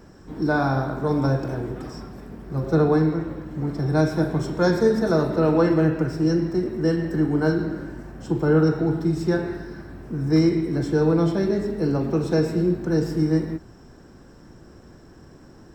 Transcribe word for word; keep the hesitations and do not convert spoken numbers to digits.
la ronda de preguntas. Doctora Weinberg, muchas gracias por su presencia. La doctora Weinberg es presidente del Tribunal Superior de Justicia de la Ciudad de Buenos Aires. El doctor Cecín preside